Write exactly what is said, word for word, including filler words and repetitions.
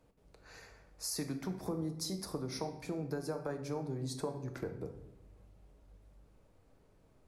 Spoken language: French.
C'est le tout premier titre de champion d'Azerbaïdjan de l'histoire du club.